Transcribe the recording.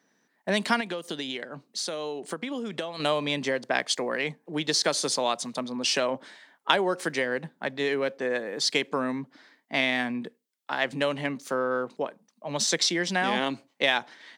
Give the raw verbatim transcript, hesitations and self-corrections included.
and then kind of go through the year. So for people who don't know me and Jared's backstory, we discuss this a lot sometimes on the show. I work for Jared. I do at the escape room, and I've known him for what, almost six years now? Yeah. Yeah.